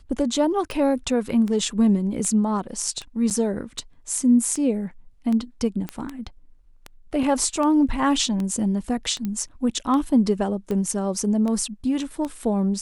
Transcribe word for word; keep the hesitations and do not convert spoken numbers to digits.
but the general character of English women is modest, reserved, sincere, and dignified. They have strong passions and affections, which often develop themselves in the most beautiful forms